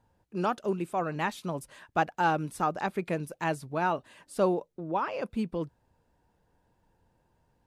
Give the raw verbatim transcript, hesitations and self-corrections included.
not only foreign nationals, but um, South Africans as well. So why are people